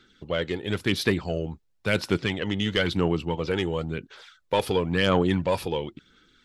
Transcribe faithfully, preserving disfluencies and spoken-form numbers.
wagon. And if they stay home, that's the thing. I mean, you guys know as well as anyone that Buffalo now in Buffalo